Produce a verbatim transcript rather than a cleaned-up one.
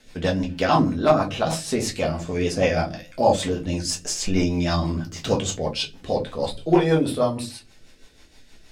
Den gamla, klassiska, får vi säga, avslutningsslingan till Totosports podcast. Olle Ljungströms